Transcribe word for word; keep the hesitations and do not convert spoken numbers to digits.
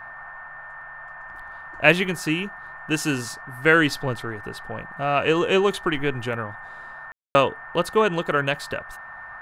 As you can see, this is very splintery at this point. Uh, it, it looks pretty good in general. So let's go ahead and look at our next step.